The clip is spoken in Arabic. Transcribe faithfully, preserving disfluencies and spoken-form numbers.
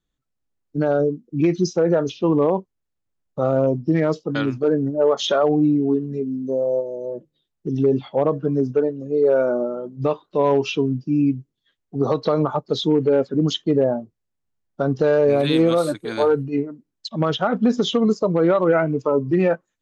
انا جيت لسه راجع من الشغل اهو. فالدنيا اصلا حلو. بالنسبه لي ان هي وحشه قوي، وان ال- ال- الحوارات بالنسبه لي ان هي ضغطه وشغل جديد، وبيحطوا علينا محطه سوداء، فدي مشكله يعني. فانت يعني ليه ايه بس رايك في كده؟ الحوارات دي؟ مش عارف، لسه الشغل لسه مغيره يعني، فالدنيا